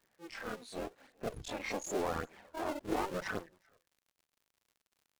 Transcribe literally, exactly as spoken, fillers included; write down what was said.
in terms of the potential for uh, longer-term